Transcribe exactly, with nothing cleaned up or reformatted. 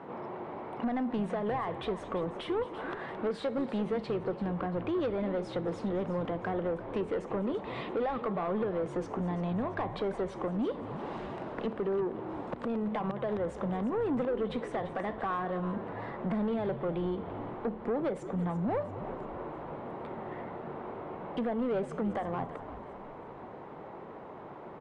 మనం పిజ్జాలో యాడ్ చేసుకోవచ్చు. Vegetable pizza చేయబోతున్నాం కాబట్టి ఏదైనా వెజిటబుల్స్ రెండు మూడు రకాలు తీసేసుకొని ఇలా ఒక బౌల్లో వేసేసుకున్నాను. నేను కట్ చేసేసుకొని ఇప్పుడు నేను టమోటాలు వేసుకున్నాను. ఇందులో రుచికి సరిపడా కారం, ధనియాల పొడి, ఉప్పు వేసుకున్నాము. ఇవన్నీ వేసుకున్న తర్వాత